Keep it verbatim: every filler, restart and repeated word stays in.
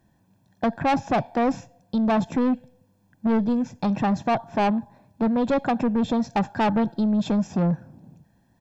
Across sectors, industry, buildings and transport form the major contributions of carbon emissions here.